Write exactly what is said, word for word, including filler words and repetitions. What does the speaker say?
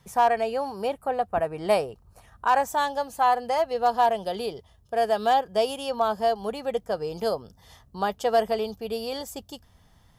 விசாரணையும் மேற்கொள்ளப்படவில்லை. அரசாங்கம் சார்ந்த விவகாரங்களில் பிரதமர் தைரியமாக முடிவெடுக்க வேண்டும். மற்றவர்களின் பிடியில் சிக்கி